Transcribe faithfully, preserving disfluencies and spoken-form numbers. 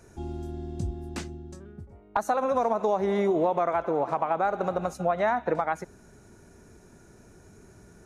Assalamualaikum warahmatullahi wabarakatuh. Apa kabar teman-teman semuanya? Terima kasih